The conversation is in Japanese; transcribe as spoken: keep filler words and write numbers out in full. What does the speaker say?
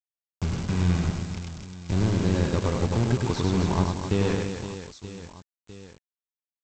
うん。なので、だから僕も結構そういうのもあって、